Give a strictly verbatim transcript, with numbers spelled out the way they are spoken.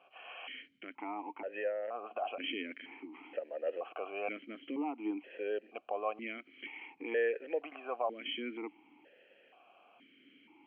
Taka okazja zdarza się, jak sama nazwa wskazuje, raz na sto lat, więc Polonia zmobilizowała się z